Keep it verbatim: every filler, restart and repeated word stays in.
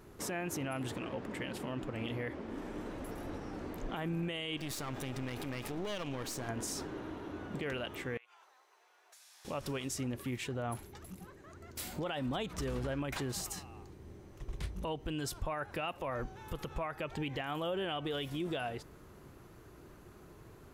sense, you know, I'm just going to open transform, putting it here. I may do something to make it make a little more sense. Get rid of that tree. We'll have to wait and see in the future, though. What I might do is I might just open this park up, or put the park up to be downloaded, and I'll be like you guys.